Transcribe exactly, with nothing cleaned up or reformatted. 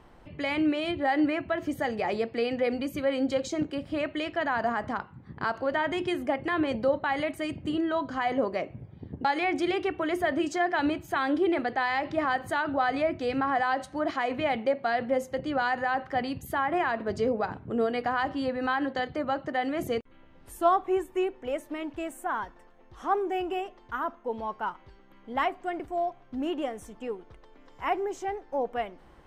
Plane में runway पर फिसल गया। यह प्लेन रेमडेसिविर इंजेक्शन के खेप लेकर आ रहा था। आपको बता दें कि इस घटना में दो पायलट सहित तीन लोग घायल हो गए। ग्वालियर जिले के पुलिस अधीक्षक अमित सांघी ने बताया कि हादसा ग्वालियर के महाराजपुर हाईवे अड्डे पर बृहस्पतिवार रात करीब साढ़े आठ बजे हुआ। उन्होंने कहा कि ये विमान उतरते वक्त रनवे से सौ फीसदी प्लेसमेंट के साथ हम देंगे आपको मौका। लाइव चौबीस मीडिया इंस्टीट्यूट, एडमिशन ओपन।